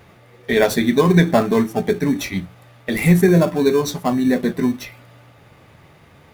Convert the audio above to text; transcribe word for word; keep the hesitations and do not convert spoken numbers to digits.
Era seguidor de Pandolfo Petrucci, el jefe de la poderosa familia Petrucci.